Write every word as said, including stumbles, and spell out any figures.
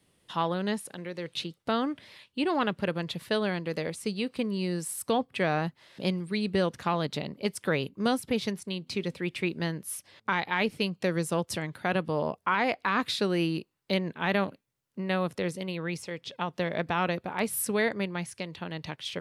hollowness under their cheekbone. You don't want to put a bunch of filler under there. So you can use Sculptra and rebuild collagen. It's great. Most patients need two to three treatments. I, I think the results are incredible. I actually, and I don't know if there's any research out there about it, but I swear it made my skin tone and texture